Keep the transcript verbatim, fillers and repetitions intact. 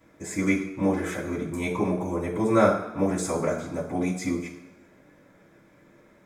sily, môže však veriť niekomu, koho nepozná, môže sa obrátiť na políciu.